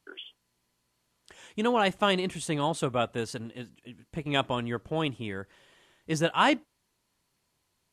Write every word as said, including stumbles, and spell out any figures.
You know what I find interesting also about this, and is, picking up on your point here, is that I